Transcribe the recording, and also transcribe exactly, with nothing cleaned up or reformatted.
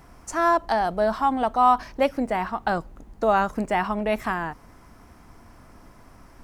ชอบเอ่อเบอร์ห้องแล้วก็เลขกุญแจห้องเอ่อตัวกุญแจห้องด้วยค่ะ